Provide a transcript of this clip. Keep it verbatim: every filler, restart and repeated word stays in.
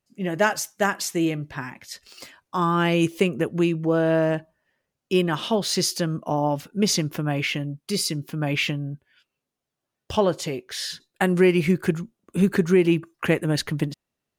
You know, that's that's the impact. I think that we were in a whole system of misinformation, disinformation, politics, and really who could who could really create the most convincing.